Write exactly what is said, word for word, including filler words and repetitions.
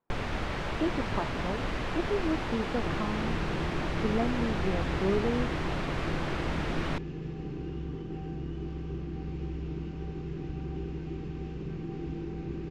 If possible, if you would be so kind to lend me your jewelry.